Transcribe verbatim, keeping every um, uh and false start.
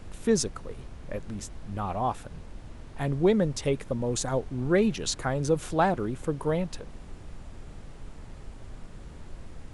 physically, at least not often, and women take the most outrageous kinds of flattery for granted.